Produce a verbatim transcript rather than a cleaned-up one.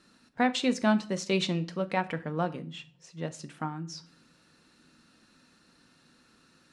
Perhaps she has gone to the station to look after her luggage, suggested Franz.